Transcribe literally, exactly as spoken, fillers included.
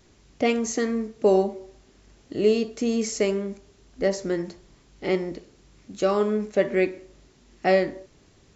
Tan Seng Poh, Lee Ti Seng Desmond and John Frederick Adolphus